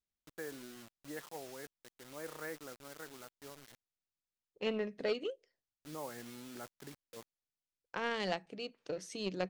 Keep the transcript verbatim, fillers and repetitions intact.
del viejo oeste, que no hay reglas, no hay regulaciones. ¿En el trading? No, en las criptos. Ah, la cripto, sí, la